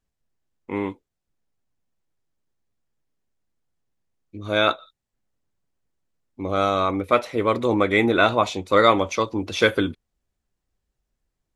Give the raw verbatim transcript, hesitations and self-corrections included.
امم. ما هي ما هي عم فتحي برضه هم جايين القهوة عشان يتفرجوا على الماتشات، انت شايف